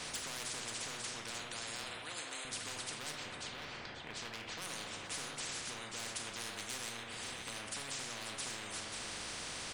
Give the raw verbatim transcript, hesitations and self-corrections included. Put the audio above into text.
Christ of the church will not die out, it really means both directions. It's an eternal church, going back to the very beginning, and finishing on to